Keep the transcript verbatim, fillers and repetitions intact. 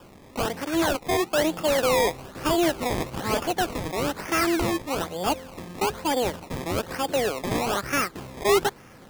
การพัฒนาเครื่องฟื้นฟูดูให้มีขนาดพอที่จะสามารถข้ามบ้านขนาดเล็กเพื่อคนหรือใครเป็นหนูด้วยค่ะ